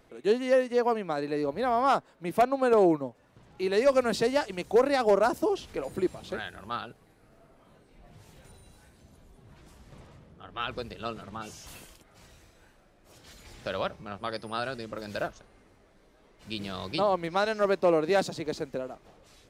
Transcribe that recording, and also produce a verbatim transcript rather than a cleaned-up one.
Yo llego a mi madre y le digo, mira mamá, mi fan número uno. Y le digo que no es ella y me corre a gorrazos que lo flipas, ¿eh? Bueno, normal. Normal, Quentin LOL, normal. Pero bueno, menos mal que tu madre no tiene por qué enterarse. Guiño, guiño. No, mi madre no ve todos los días, así que se enterará.